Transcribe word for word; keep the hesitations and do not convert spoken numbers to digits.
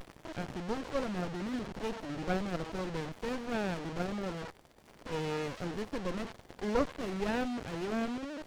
החיבור פה למועדונים הוא קריטי, דיברנו על הפועל באר שבע, דיברנו על, אה, על זה שבאמת לא קיים היום